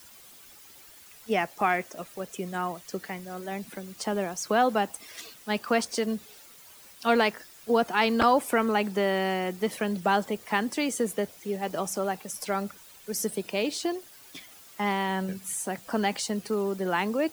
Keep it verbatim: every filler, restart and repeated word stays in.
yeah, part of what you know to kind of learn from each other as well. But my question, or like what I know from like the different Baltic countries, is that you had also like a strong Russification and a connection to the language.